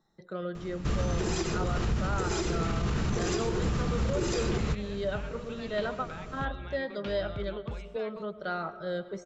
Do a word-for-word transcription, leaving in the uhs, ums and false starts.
tecnologie un po' avanzata. Stavo pensando forse di approfondire la parte dove avviene lo scontro tra eh, questi